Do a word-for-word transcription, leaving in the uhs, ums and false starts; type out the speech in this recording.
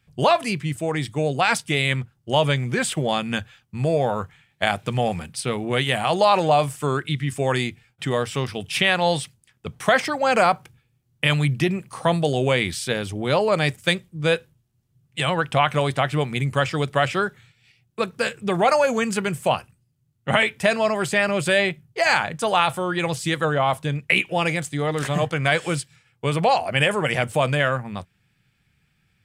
Loved E P forty's goal last game. Loving this one more at the moment. So, uh, yeah, a lot of love for E P forty to our social channels. The pressure went up, and we didn't crumble away, says Will. And I think that, you know, Rick Tocchet always talks about meeting pressure with pressure. Look, the, the runaway wins have been fun, right? ten one over San Jose. Yeah, it's a laugher. You don't see it very often. eight one against the Oilers on opening night was, was a ball. I mean, everybody had fun there. I'm not